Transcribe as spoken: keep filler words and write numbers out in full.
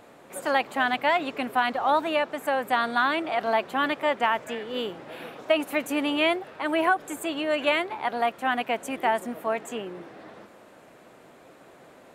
Next Electronica, you can find all the episodes online at electronica dot d e. Thanks for tuning in, and we hope to see you again at Electronica two thousand fourteen.